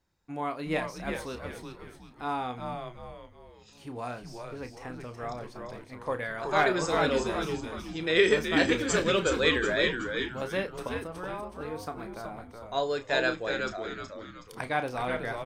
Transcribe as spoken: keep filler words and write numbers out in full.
More, yes, More, absolutely. Yes, absolutely. Um, um, he was. He was, he was like tenth overall or something. And Cordero. I thought he was a little bit. He made. I think it was a little bit later, right? Was it twelfth overall? Like it was something like that. I'll look that up while you're talking. I got his autograph